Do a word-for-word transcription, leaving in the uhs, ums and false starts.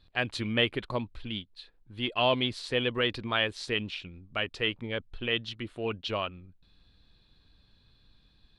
And to make it complete, the army celebrated my ascension by taking a pledge before John.